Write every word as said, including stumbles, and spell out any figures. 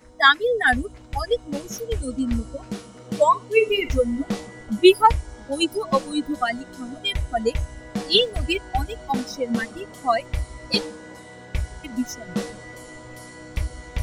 তামিলনাড়ুর অনেক মৌসুমী নদীর মতো কংক্রিটের জন্য বৃহৎ বৈধ অবৈধ বালি খননের ফলে এই নদীর অনেক অংশের মাটি ক্ষয় এবং বিষণ।